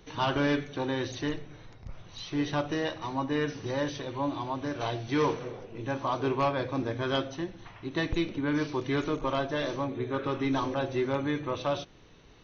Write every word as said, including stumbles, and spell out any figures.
Third wave চলে এসছে, সেই সাথে আমাদের দেশ এবং আমাদের রাজ্য এটার প্রাদুর্ভাব এখন দেখা যাচ্ছে। এটাকে কিভাবে প্রতিহত করা যায় এবং বিগত দিন আমরা যেভাবে প্রশাসন